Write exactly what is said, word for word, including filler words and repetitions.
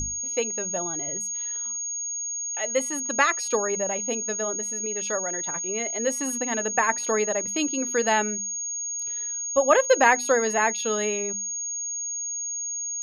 think the villain is. Uh, this is the backstory that I think the villain, this is me, the showrunner talking, and this is the kind of the backstory that I'm thinking for them. But what if the backstory was actually